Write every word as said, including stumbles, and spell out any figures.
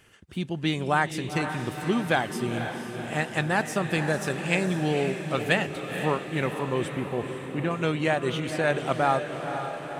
people being lax in taking the flu vaccine, and, and that's something that's an annual event for, you know, for most people. We don't know yet, as you said, about